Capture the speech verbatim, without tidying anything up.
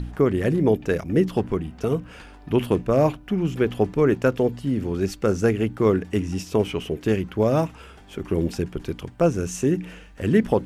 agricole et alimentaire métropolitain. D'autre part, Toulouse Métropole est attentive aux espaces agricoles existants sur son territoire, ce que l'on ne sait peut-être pas assez. Elle les protège.